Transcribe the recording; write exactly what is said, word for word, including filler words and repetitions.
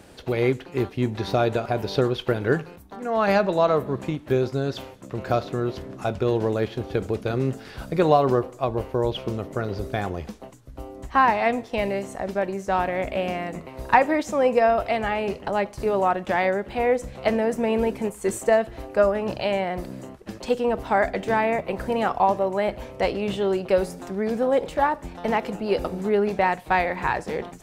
It's waived if you decide to have the service rendered. You know, I have a lot of repeat business from customers. I build a relationship with them. I get a lot of re uh, referrals from their friends and family. Hi, I'm Candace. I'm Buddy's daughter, and I personally go and I like to do a lot of dryer repairs, and those mainly consist of going and taking apart a dryer and cleaning out all the lint that usually goes through the lint trap, and that could be a really bad fire hazard.